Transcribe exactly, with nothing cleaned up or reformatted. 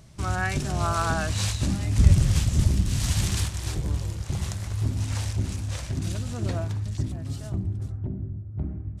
My gosh. My goodness. Whoa. I'm just gonna chill.